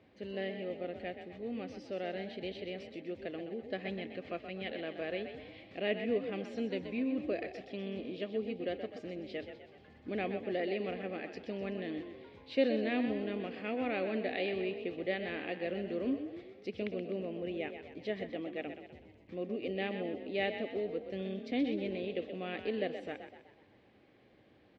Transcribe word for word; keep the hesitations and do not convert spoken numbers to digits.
Tullahi wa barakatuhu masu sauraron shirye-shiryen studio Kalangu ta hanyar kafafen yada labarai radio hamsin da biyu a cikin jihohi guda takwas na Nijar. Muna muku lale marhaba a cikin wannan shirin namu na muhawara wanda a yau yake gudana a garin Durum cikin gundumar Murya jihar da Magaram. Maudu'in namu ya taɓo batun canjin yanayi da kuma illarsa